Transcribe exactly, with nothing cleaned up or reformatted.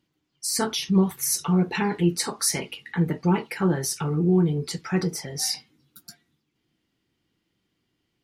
Such moths are apparently toxic, and the bright colors are a warning to predators.